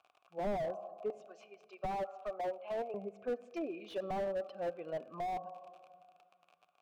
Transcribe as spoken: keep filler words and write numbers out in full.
was this was his device for maintaining his prestige among the turbulent mob.